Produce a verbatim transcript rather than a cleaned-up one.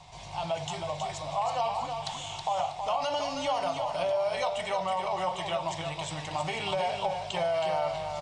Ja, men gud vad bajs. Ja, ja, ja, ja, nej, men gör det då. Jag tycker om och jag tycker att man ska dricka så mycket man vill och